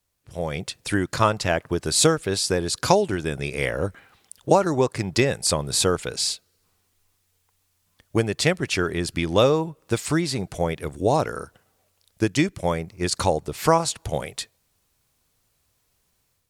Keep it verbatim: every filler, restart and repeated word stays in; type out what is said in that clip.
point through contact with a surface that is colder than the air, water will condense on the surface. When the temperature is below the freezing point of water, the dew point is called the frost point.